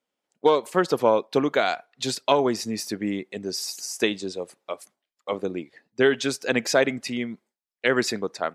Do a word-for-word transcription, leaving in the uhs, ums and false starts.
Well, first of all, Toluca just always needs to be in the stages of, of, of the league. They're just an exciting team every single time.